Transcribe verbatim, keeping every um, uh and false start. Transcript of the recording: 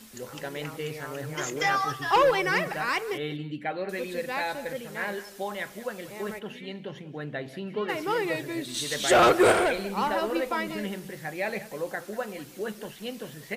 Lógicamente esa no es una buena posición. El indicador de libertad personal pone a Cuba en el puesto ciento cincuenta y cinco de ciento sesenta y siete países. El indicador de condiciones empresariales coloca a Cuba en el puesto ciento sesenta.